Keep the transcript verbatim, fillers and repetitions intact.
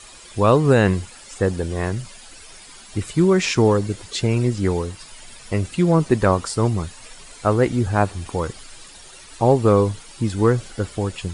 "Well then," said the man, "if you are sure that the chain is yours, and if you want the dog so much, I'll let you have him for it, although he's worth a fortune."